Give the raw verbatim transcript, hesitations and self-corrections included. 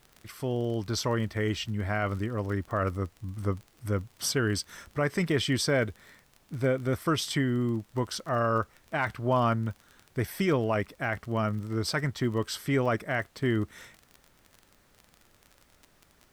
full disorientation you have in the early part of the the, the series. But I think, as you said, the the first two books are Act One. They feel like Act One. The second two books feel like Act Two.